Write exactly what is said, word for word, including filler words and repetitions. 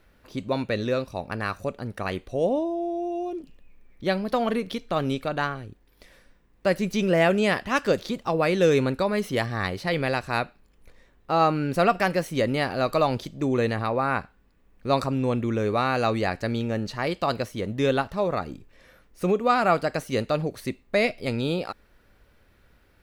คิดว่ามันเป็นเรื่องของอนาคตอันไกลโพ้นยังไม่ต้องรีบคิดตอนนี้ก็ได้แต่จริงๆแล้วเนี่ยถ้าเกิดคิดเอาไว้เลยมันก็ไม่เสียหายใช่ไหมล่ะครับสำหรับการเกษียณเนี่ยเราก็ลองคิดดูเลยนะฮะว่าลองคำนวณดูเลยว่าเราอยากจะมีเงินใช้ตอนเกษียณเดือนละเท่าไหร่สมมุติว่าเราจะเกษียณตอนหกสิบเป๊ะอย่างนี้